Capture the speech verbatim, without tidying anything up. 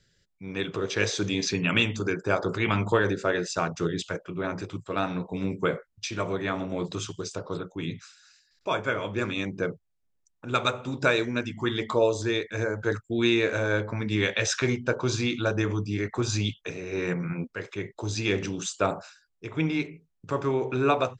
nel processo di insegnamento del teatro, prima ancora di fare il saggio, rispetto durante tutto l'anno, comunque ci lavoriamo molto su questa cosa qui. Poi però ovviamente la battuta è una di quelle cose eh, per cui, eh, come dire, è scritta così, la devo dire così, ehm, perché così è giusta. E quindi proprio la battuta